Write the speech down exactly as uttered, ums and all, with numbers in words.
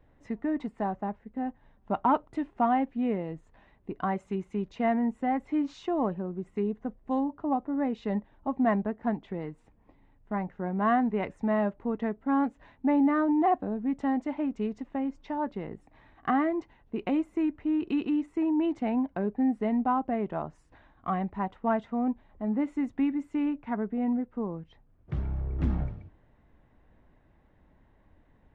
to go to South Africa for up to five years. The I C C chairman says he's sure he'll receive the full cooperation of member countries. Frank Roman, the ex-mayor of Port-au-Prince, may now never return to Haiti to face charges. And the A C P E E C meeting opens in Barbados. I'm Pat Whitehorn, and this is B B C Caribbean Report.